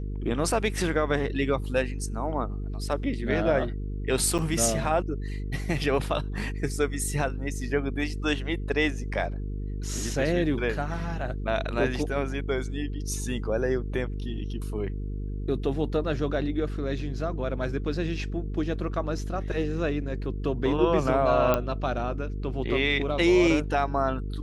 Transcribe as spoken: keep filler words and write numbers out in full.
Eu não sabia que você jogava League of Legends, não, mano. Eu não sabia, de verdade. Não, Eu sou não. viciado. Já vou falar. Eu sou viciado nesse jogo desde dois mil e treze, cara. Desde Sério, dois mil e treze. cara? Na- Eu, nós co- estamos em dois mil e vinte e cinco. Olha aí o tempo que, que foi. eu tô voltando a jogar League of Legends agora, mas depois a gente po- podia trocar mais estratégias aí, né? Que eu tô bem Ô, noobzão na, não. na parada. Tô voltando E- por agora. Eita, mano.